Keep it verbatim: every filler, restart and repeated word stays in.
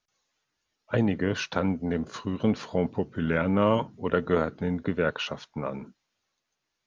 Einige standen dem früheren Front populaire nahe oder gehörten den Gewerkschaften an.